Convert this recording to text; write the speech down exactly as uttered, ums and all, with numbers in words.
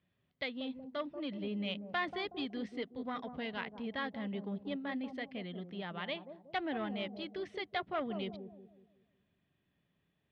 တရင်သုံးနှစ်လေးနဲ့ပါဆဲပြည်သူစစ်ပူးပေါင်းအဖွဲ့ကဒေသခံတွေကိုညှဉ်းပန်းနှိပ်စက်ခဲ့တယ်လို့သိရပါတယ်။တပ်မတော်နဲ့ပြည်သူစစ်တပ်ဖွဲ့ဝင်တွေ